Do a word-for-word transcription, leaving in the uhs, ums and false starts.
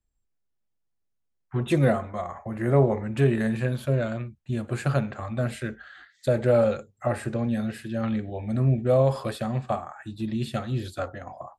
不尽然吧，我觉得我们这人生虽然也不是很长，但是在这二十多年的时间里，我们的目标和想法以及理想一直在变化。